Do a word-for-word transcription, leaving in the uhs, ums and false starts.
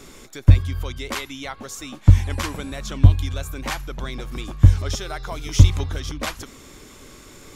to thank you for your idiocracy and proving that you're monkey less than half the brain of me. Or should I call you sheeple cause you like to